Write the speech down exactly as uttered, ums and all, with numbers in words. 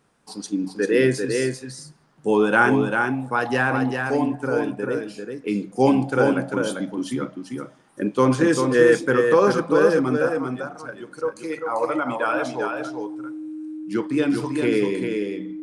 sus intereses, intereses podrán, podrán fallar, fallar en contra del derecho, derecho en contra, en contra de la Constitución. Entonces, Entonces eh, pero todo eh, se puede todo demandar. demandar. O sea, yo creo yo que creo ahora que la mirada, ahora es, mirada es otra. Yo pienso, yo pienso que... que